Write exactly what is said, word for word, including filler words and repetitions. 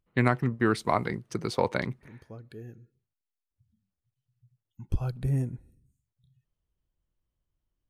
You're not going to be responding to this whole thing. I'm plugged in. I'm plugged in.